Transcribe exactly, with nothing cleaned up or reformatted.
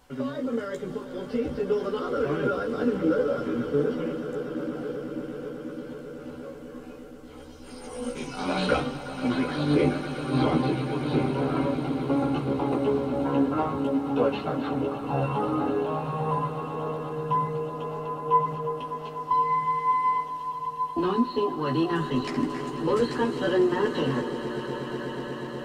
Five American football teams in Northern Ireland. I, I didn't know that. Alaska, sechzehn, zwanzig Prozent. Deutschlandfunk. neunzehn Uhr die Nachrichten. Bundeskanzlerin Merkel hat